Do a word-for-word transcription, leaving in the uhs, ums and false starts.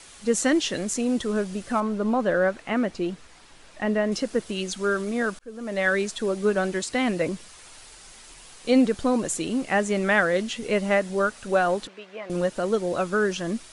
Dissension seemed to have become the mother of amity, and antipathies were mere preliminaries to a good understanding. In diplomacy, as in marriage, it had worked well to begin with a little aversion,